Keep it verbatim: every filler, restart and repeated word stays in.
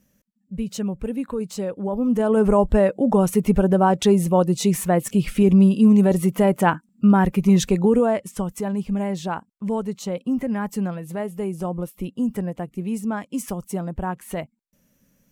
Bićemo prvi koji će u ovom delu Evrope ugostiti predavače iz vodećih svetskih firmi i univerziteta, marketinške gurue socijalnih mreža, vodeće internacionalne zvezde iz oblasti internet aktivizma i socijalne prakse.